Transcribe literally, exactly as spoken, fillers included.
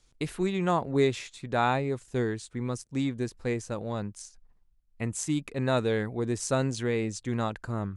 If we do not wish to die of thirst, we must leave this place at once, and seek another where the sun's rays do not come.